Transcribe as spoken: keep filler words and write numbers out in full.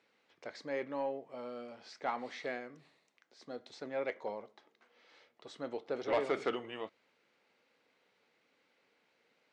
Tak jsme jednou e, s kámošem, jsme, to jsem měl rekord, to jsme otevřeli... dvacet sedm dní.